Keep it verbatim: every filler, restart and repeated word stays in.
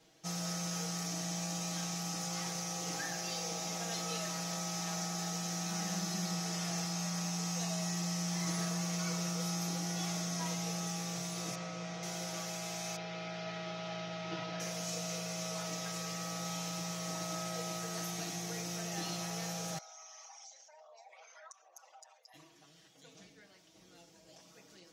So we were like, quickly